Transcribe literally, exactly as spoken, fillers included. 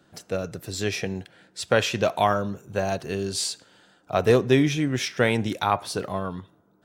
The the physician, especially the arm that is, uh, they they usually restrain the opposite arm.